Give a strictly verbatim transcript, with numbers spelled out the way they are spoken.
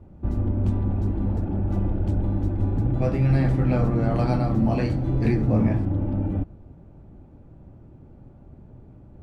பார்த்தீங்கன்னா என் ஃப்ரெண்டில் ஒரு அழகான ஒரு மலை தெரியுது பாருங்கள்.